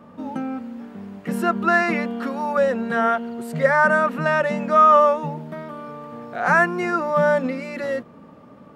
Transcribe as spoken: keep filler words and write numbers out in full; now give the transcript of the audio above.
Cause I play it cool when I was scared of letting go. I knew I needed